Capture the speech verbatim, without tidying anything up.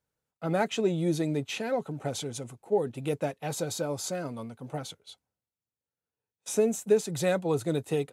I'm actually using the channel compressors of a Chord to get that S S L sound on the compressors. Since this example is going to take